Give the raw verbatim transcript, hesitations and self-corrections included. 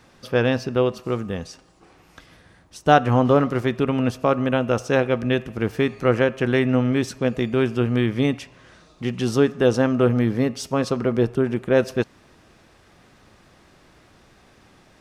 transferência e da outras providências. Estado de Rondônia, Prefeitura Municipal de Miranda da Serra, Gabinete do Prefeito, projeto de lei número mil e cinquenta e dois de dois mil e vinte, de dezoito de dezembro de dois mil e vinte, dispõe sobre a abertura de crédito especial